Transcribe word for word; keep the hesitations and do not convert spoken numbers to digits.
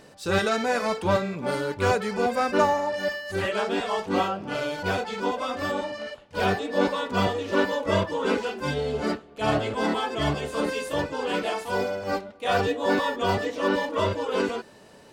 C'est la mère Antoine qui a du bon vin blanc. C'est la mère Antoine qui a du bon vin blanc. Qui a du bon vin blanc, du jambon blanc pour les jeunes filles. Qui a du bon vin blanc, des saucissons pour les garçons. Qui a du bon vin blanc, du jambon blanc pour les jeunes filles.